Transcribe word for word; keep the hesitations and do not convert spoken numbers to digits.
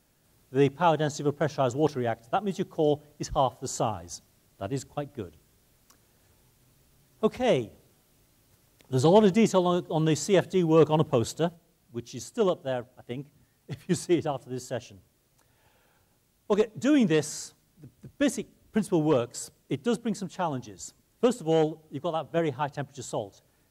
the power density of a pressurized water reactor, that means your core is half the size. That is quite good. Okay, there's a lot of detail on, on the C F D work on a poster, which is still up there, I think, if you see it after this session. Okay, doing this, the, the basic principle works. It does bring some challenges. First of all, you've got that very high temperature salt.